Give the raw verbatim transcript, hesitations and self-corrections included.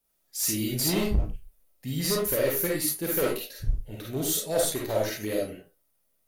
Sehen Sie, diese Pfeife ist defekt und muss ausgetauscht werden.